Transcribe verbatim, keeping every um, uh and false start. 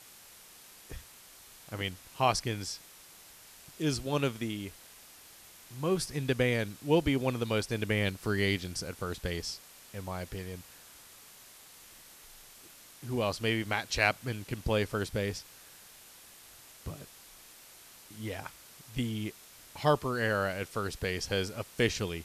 I mean, Hoskins is one of the most in-demand, will be one of the most in-demand free agents at first base, in my opinion. Who else? Maybe Matt Chapman can play first base. But, yeah, the Harper era at first base has officially